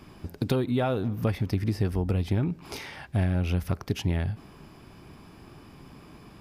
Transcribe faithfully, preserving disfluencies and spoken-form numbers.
To ja właśnie w tej chwili sobie wyobraziłem, że faktycznie